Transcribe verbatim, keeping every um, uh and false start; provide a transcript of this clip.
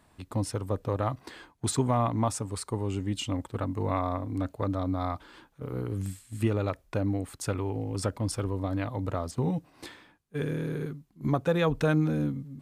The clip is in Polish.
i konserwatora usuwa masę woskowo-żywiczną, która była nakładana wiele lat temu w celu zakonserwowania obrazu. Materiał ten